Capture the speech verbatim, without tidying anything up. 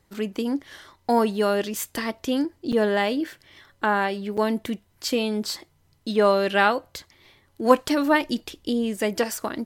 everything, or you're restarting your life, uh, you want to change your route, whatever it is, I just want